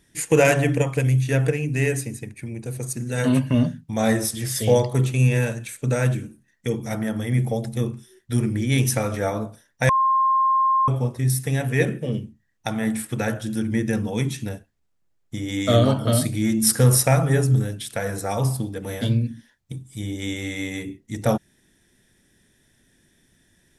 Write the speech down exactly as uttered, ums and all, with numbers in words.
dificuldade propriamente de aprender, assim, sempre tive muita facilidade, Uhum. mas de Sim. foco eu tinha dificuldade. Eu, a minha mãe me conta que eu dormia em sala de aula. Aí eu conto isso tem a ver com a minha dificuldade de dormir de noite, né? E não Aham. conseguir descansar mesmo, né? De estar exausto de manhã. Sim. E, e,